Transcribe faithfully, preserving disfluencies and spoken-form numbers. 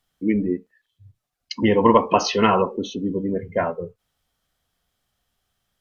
quindi mi ero proprio appassionato a questo tipo di mercato.